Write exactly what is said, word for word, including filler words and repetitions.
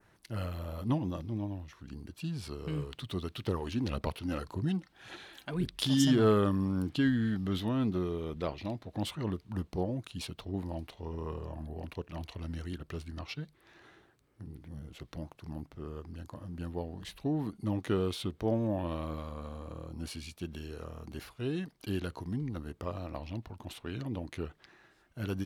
Euh, non, non, non, non, je vous dis une bêtise. Euh, mmh. tout, tout à l'origine, elle appartenait à la commune, ah oui, qui, euh, qui a eu besoin de, d'argent pour construire le, le pont qui se trouve entre, en gros, entre, entre la mairie et la place du marché. Ce pont que tout le monde peut bien, bien voir où il se trouve. Donc, euh, ce pont euh, nécessitait des, euh, des frais et la commune n'avait pas l'argent pour le construire. Donc, euh, elle a